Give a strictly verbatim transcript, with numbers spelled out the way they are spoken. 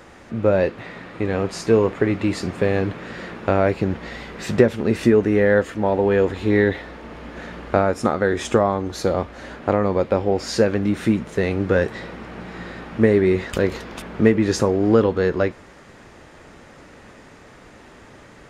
but you know, it's still a pretty decent fan. Uh, I can definitely feel the air from all the way over here. Uh, it's not very strong, so I don't know about the whole seventy feet thing, but maybe, like, maybe just a little bit, like